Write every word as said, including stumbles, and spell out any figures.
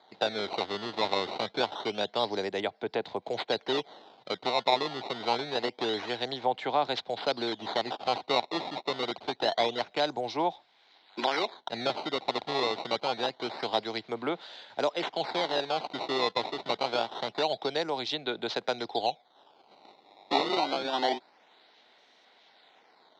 Anne survenue vers cinq heures ce matin, vous l'avez d'ailleurs peut-être constaté. Pour en parler, nous sommes en ligne avec Jérémy Ventura, responsable du service transport et système électrique à Enercal. Bonjour. Bonjour. Merci d'être avec nous ce matin en direct sur Radio Rythme Bleu. Alors, est-ce qu'on sait réellement ce qui s'est passé ce matin vers cinq heures? On connaît l'origine de, de cette panne de courant? Oui, on a eu un avis.